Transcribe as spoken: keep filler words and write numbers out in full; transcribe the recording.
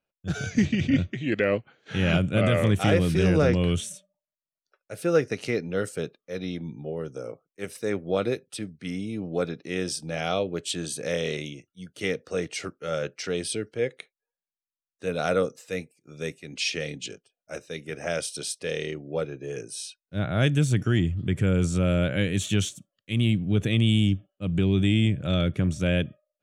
You know? Yeah, I definitely feel uh, it feel there like, the most. I feel like they can't nerf it anymore, though. If they want it to be what it is now, which is a you can't play tr uh, Tracer pick, then I don't think they can change it. I think it has to stay what it is. I disagree because uh, it's just any with any ability uh, comes that